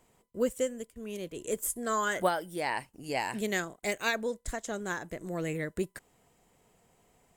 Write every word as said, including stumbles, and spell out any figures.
within the community. It's not... Well, yeah, yeah. You know, and I will touch on that a bit more later because